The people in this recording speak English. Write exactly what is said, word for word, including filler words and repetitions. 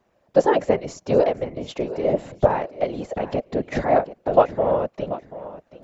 to some extent it's still administrative, but at least I get to try out a lot more things